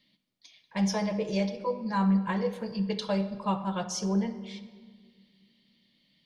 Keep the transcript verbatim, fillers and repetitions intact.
An seiner Beerdigung nahmen alle von ihm betreuten Korporationen